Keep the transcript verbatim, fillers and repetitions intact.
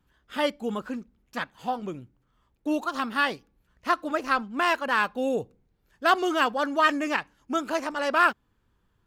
ให้กูมาขึ้นจัดห้องมึงกูก็ทำให้ถ้ากูไม่ทำแม่ก็ด่ากูแล้วมึงอ่ะวันวันนึงอ่ะมึงเคยทำอะไรบ้าง